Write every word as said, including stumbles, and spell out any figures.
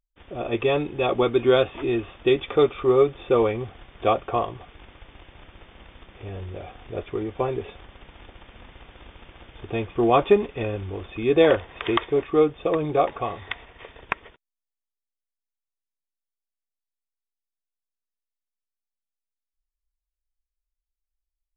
Uh, again, that web address is stagecoach road sewing dot com, and uh, that's where you'll find us. So thanks for watching, and we'll see you there, stagecoach road sewing dot com.